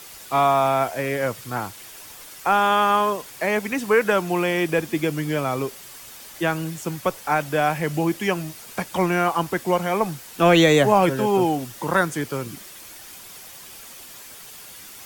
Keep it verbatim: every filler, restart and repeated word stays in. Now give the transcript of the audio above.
uh, A F. Nah, uh, A F ini sebenarnya udah mulai dari tiga minggu yang lalu. Yang sempet ada heboh itu yang tackle-nya sampai keluar helm. Oh iya iya. Wah itu, itu keren sih itu.